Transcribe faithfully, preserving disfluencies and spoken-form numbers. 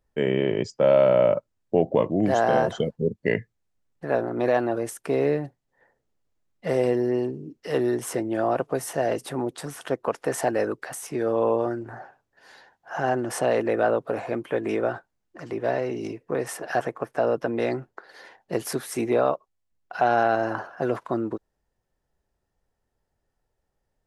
Eh, está poco a gusto, o Claro, sea, ¿por qué? claro, mira, ¿no ves que el, el señor pues ha hecho muchos recortes a la educación? Ah, nos ha elevado, por ejemplo, el IVA, el IVA y pues ha recortado también el subsidio a, a los combustibles.